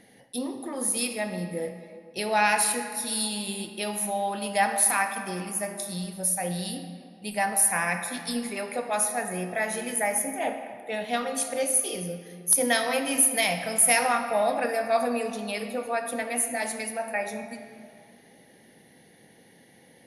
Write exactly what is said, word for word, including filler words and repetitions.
Inclusive, amiga, eu acho que eu vou ligar no saque deles aqui, vou sair, ligar no saque e ver o que eu posso fazer para agilizar esse entrega, porque eu realmente preciso. Senão eles, né, cancelam a compra, devolvem meu dinheiro que eu vou aqui na minha cidade mesmo atrás de um